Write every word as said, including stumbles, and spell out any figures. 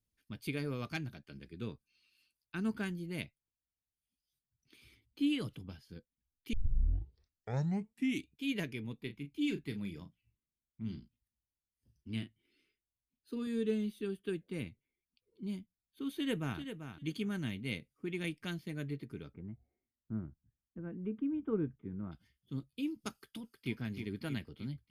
まあ、違いは分かんなかったんだけど、あの感じで、t を飛ばす。t、あの t、t だけ持ってって t 打ってもいいよ。うん。ね。そういう練習をしといて、ね。そうすれば、力まないで、振りが一貫性が出てくるわけね。うん。だから、力み取るっていうのは、そのインパクトっていう感じで打たないことね。